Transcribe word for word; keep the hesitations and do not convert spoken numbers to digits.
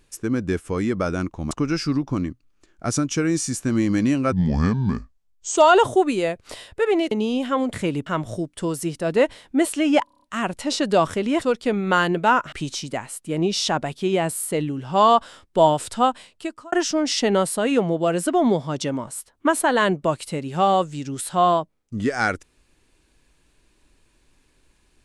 سیستم دفاعی بدن کمک. کجا شروع کنیم؟ اصلا چرا این سیستم ایمنی اینقدر مهمه؟ سوال خوبیه. ببینید یعنی همون خیلی هم خوب توضیح داده، مثل یه ارتش داخلی طور که منبع پیچیده است، یعنی شبکه‌ای از سلول‌ها، بافت‌ها که کارشون شناسایی و مبارزه با مهاجماست. مثلا باکتری‌ها، ویروس‌ها. یه ارتش